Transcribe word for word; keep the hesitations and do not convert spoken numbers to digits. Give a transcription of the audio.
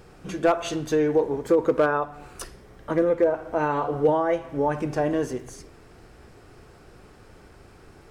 introduction to what we'll talk about. I'm going to look at uh, why, why containers. It's